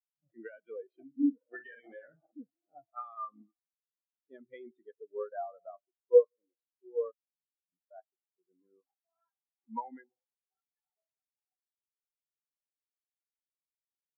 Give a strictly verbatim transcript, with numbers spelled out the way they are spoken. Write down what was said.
Congratulations. We're getting there. Um, campaign to get the word out about this book and the tour. In fact, this is a new moment.